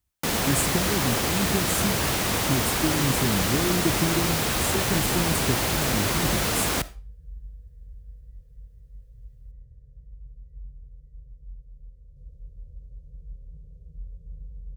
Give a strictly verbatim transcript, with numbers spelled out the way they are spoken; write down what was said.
Instead of an anchor seat to experiencing really defeating, circumstance-defying happiness.